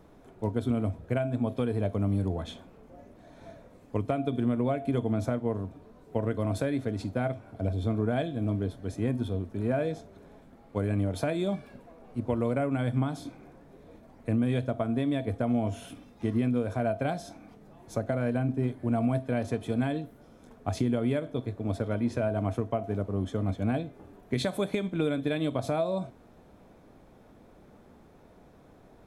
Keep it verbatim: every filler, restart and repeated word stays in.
porque es uno de los grandes motores de la economía uruguaya. Por tanto, en primer lugar, quiero comenzar por, por reconocer y felicitar a la Asociación Rural, en nombre de su presidente y sus autoridades, por el aniversario y por lograr una vez más, en medio de esta pandemia que estamos queriendo dejar atrás, sacar adelante una muestra excepcional a cielo abierto, que es como se realiza la mayor parte de la producción nacional, que ya fue ejemplo durante el año pasado